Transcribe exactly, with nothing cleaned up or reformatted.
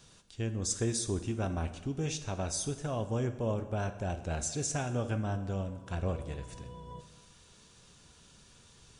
که نسخه صوتی و مکتوبش توسط آوای باربد در دسترس علاقه‌مندان قرار گرفته.